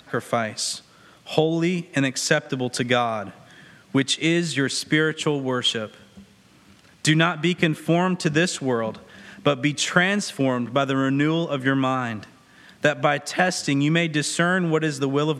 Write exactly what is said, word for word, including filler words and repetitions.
sacrifice, holy and acceptable to God, which is your spiritual worship. Do not be conformed to this world, but be transformed by the renewal of your mind, that by testing you may discern what is the will of